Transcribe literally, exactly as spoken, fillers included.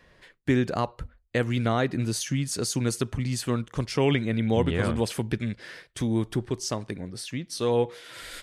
build up every night in the streets as soon as the police weren't controlling anymore because yeah. it was forbidden to to put something on the street. So